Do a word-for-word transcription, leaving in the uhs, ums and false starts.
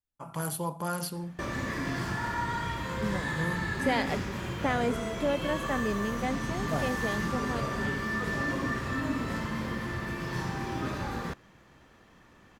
a paso a paso. No. O sea, ¿sabes qué otras también me enganchan? Que ¿Cuál? sean como